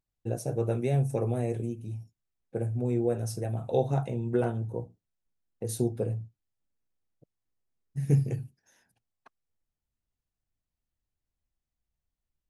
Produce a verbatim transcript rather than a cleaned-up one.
La sacó también en forma de Ricky, pero es muy buena, se llama Hoja en Blanco, es súper.